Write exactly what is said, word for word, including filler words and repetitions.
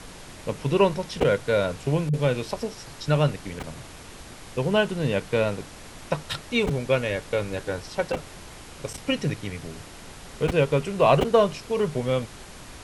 그러니까 부드러운 터치로 약간 좁은 공간에도 싹싹 지나가는 느낌이잖아. 근데 호날두는 약간 딱 탁 띄운 공간에 약간 약간 살짝 약간 스프린트 느낌이고. 그래서 약간 좀 더 아름다운 축구를 보면